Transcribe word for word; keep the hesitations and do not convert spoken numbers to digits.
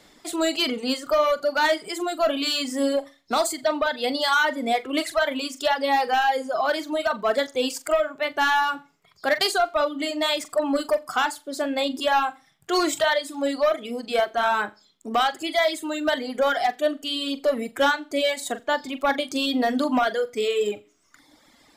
इस मूवी की रिलीज को तो गाइज इस मूवी को रिलीज नौ सितंबर यानी आज नेटफ्लिक्स पर रिलीज किया गया है गाइज। और इस मूवी का बजट तेईस करोड़ रुपए था। क्रिटिक्स और पब्लिक ने इसको मूवी को खास पसंद नहीं किया। टू स्टार इस मूवी को रिव्यू दिया था। बात की जाए इस मूवी में लीड और एक्टर की तो विक्रांत थे, श्रद्धा त्रिपाठी थी, नंदू माधव थे।